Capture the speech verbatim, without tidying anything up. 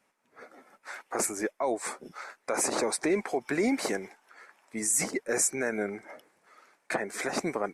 Passen Sie auf, dass sich aus dem Problemchen, wie Sie es nennen, kein Flächenbrand